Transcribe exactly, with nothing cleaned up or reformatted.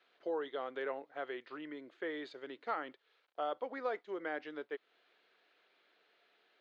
Porygon. They don't have a dreaming phase of any kind, uh, but we like to imagine that they